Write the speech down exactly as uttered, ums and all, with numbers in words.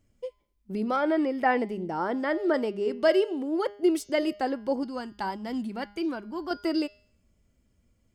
ವಿಮಾನ ನಿಲ್ದಾಣದಿಂದ ನನ್ ಮನೆಗೆ ಬರೀ ಮೂವತ್ತು ನಿಮಿಷದಲ್ಲಿ ತಲುಪ್ಬಹುದು ಅಂತ ನಂಗ್ ಇವತ್ತಿನ್ವರ್ಗೂ ಗೊತ್ತಿರ್ಲಿಲ್ಲ.